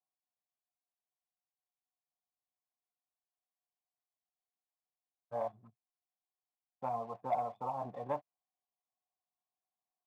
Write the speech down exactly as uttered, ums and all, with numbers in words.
فاهمك، فاهمك، بس لأ أنا بصراحة الراب